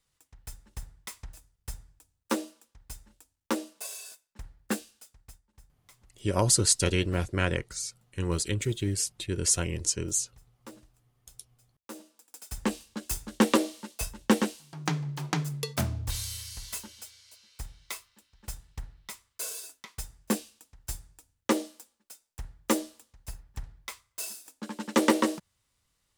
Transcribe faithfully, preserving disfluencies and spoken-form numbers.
He also studied mathematics and was introduced to the sciences.